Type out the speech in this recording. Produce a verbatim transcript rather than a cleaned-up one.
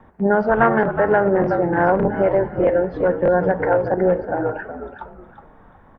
No solamente las mencionadas mujeres dieron su ayuda a la causa libertadora.